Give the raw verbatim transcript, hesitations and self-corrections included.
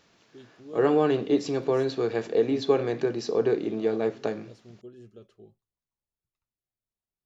Around one in eight Singaporeans will have at least one mental disorder in their lifetime.